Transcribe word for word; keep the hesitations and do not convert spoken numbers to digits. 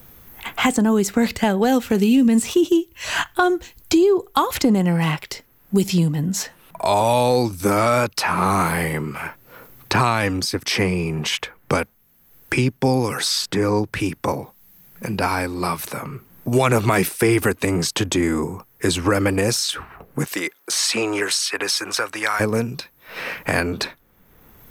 hasn't always worked out well for the humans. Hee Um, do you often interact with humans? All the time. Times have changed, but people are still people, and I love them. One of my favorite things to do is reminisce with the senior citizens of the island, and